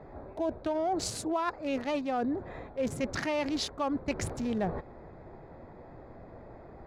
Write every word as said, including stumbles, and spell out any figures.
coton, soie et rayon, et c'est très riche comme textile.